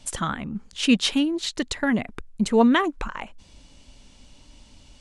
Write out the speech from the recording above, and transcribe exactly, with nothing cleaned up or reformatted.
This time, she changed the turnip into a magpie.